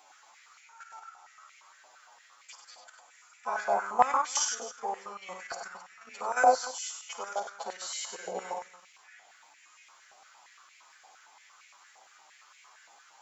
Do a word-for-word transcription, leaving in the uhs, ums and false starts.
Младший Буника, двадцать четвёртая серия.